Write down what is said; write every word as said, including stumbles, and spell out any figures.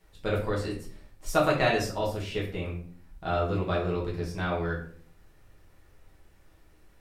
But of course, it's stuff like that is also shifting uh, little by little, because now we're